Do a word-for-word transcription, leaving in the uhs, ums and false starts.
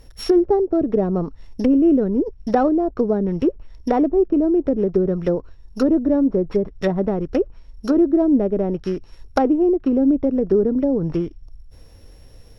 సుల్తాన్పూర్ గ్రామం ఢిల్లీలోని దౌలా కువా నుండి నలభై కిలోమీటర్ల దూరంలో గురుగ్రామ్ జజ్జర్ రహదారిపై గురుగ్రామ్ నగరానికి పదిహేను కిలోమీటర్ల దూరంలో ఉంది.